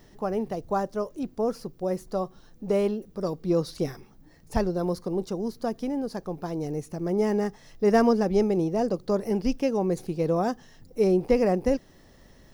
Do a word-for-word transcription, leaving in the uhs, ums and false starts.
cuarenta y cuatro y por supuesto del propio SIAM. Saludamos con mucho gusto a quienes nos acompañan esta mañana. Le damos la bienvenida al doctor Enrique Gómez Figueroa, eh, integrante